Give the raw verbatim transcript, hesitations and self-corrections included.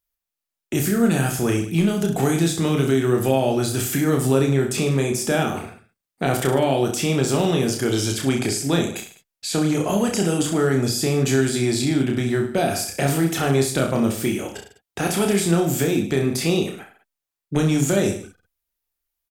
If you're an athlete, you know the greatest motivator of all is the fear of letting your teammates down. After all, a team is only as good as its weakest link. So you owe it to those wearing the same jersey as you to be your best every time you step on the field. That's why there's no vape in team. When you vape,